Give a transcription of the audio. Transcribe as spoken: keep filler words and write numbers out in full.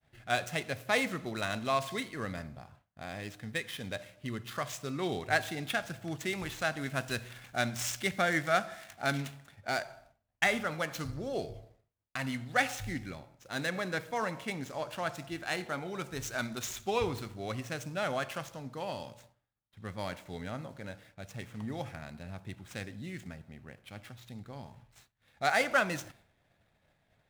Uh, take the favourable land last week, you remember. Uh, his conviction that he would trust the Lord. Actually, in chapter fourteen, which sadly we've had to um, skip over, um, uh, Abram went to war and he rescued Lot. And then when the foreign kings tried to give Abram all of this, um, the spoils of war, he says, no, I trust on God to provide for me. I'm not going to uh, take from your hand and have people say that you've made me rich. I trust in God. Uh, Abram is